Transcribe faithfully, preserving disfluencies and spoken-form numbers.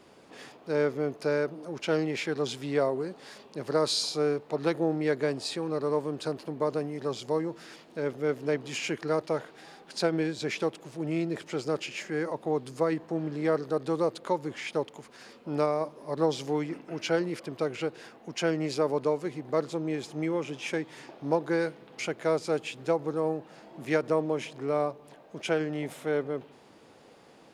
te uczelnie się rozwijały. Wraz z podległą mi agencją, Narodowym Centrum Badań i Rozwoju, w, w najbliższych latach chcemy ze środków unijnych przeznaczyć około dwa i pół miliarda dodatkowych środków na rozwój uczelni, w tym także uczelni zawodowych, i bardzo mi jest miło, że dzisiaj mogę przekazać dobrą wiadomość dla uczelni w